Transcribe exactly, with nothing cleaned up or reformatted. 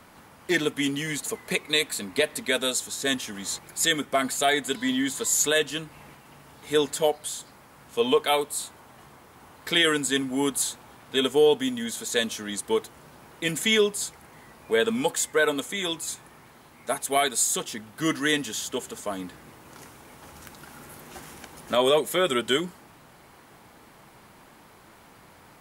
It'll have been used for picnics and get-togethers for centuries. Same with Banksides that have been used for sledging, hilltops, for lookouts, clearings in woods. They'll have all been used for centuries, but in fields, where the muck's spread on the fields, that's why there's such a good range of stuff to find. Now, without further ado,